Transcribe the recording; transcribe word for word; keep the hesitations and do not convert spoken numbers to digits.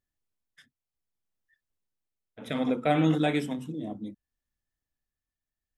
अच्छा, मतलब करण औजला के सॉन्ग सुने आपने?